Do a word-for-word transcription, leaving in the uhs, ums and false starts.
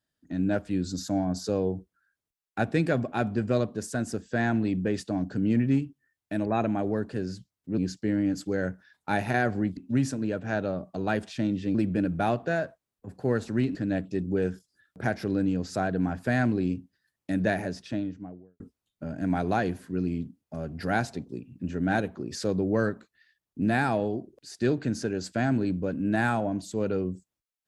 and nephews and so on. So I think I've, I've developed a sense of family based on community. And a lot of my work has really experienced where I have re recently, I've had a, a life-changing, really been about that. Of course, reconnected with patrilineal side of my family. And that has changed my work uh, and my life really uh, drastically and dramatically. So the work now still considers family, but now I'm sort of